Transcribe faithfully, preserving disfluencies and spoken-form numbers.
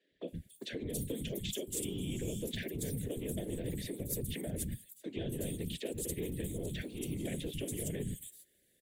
자기네 어떤 정치적인 이런 어떤 자리는 그런 예감이다 이렇게 생각을 했지만 그게 아니라 이제 기자들에게 이제 뭐 자기 앉아서 좀 연애